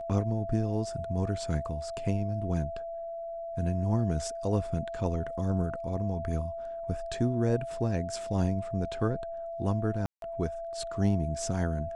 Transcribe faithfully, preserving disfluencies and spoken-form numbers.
Automobiles and motorcycles came and went. An enormous elephant-colored armored automobile with two red flags flying from the turret lumbered out with screaming siren.